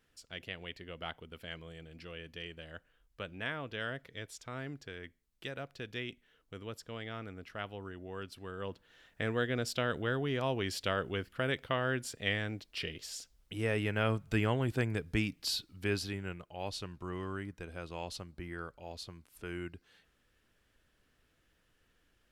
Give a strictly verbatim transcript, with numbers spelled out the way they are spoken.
I can't wait to go back with the family and enjoy a day there. But now, Derek, it's time to get up to date with what's going on in the travel rewards world. And we're going to start where we always start, with credit cards and Chase. Yeah, you know, the only thing that beats visiting an awesome brewery that has awesome beer, awesome food,